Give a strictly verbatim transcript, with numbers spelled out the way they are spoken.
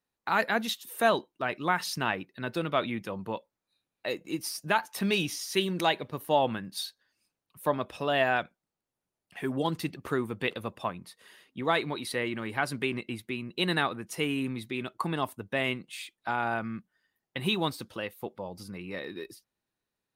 I, I just felt like last night, and I don't know about you, Dom, but it, it's that to me seemed like a performance from a player who wanted to prove a bit of a point. You're right in what you say. You know, he hasn't been, he's been in and out of the team. He's been coming off the bench. Um, and he wants to play football, doesn't he? It's,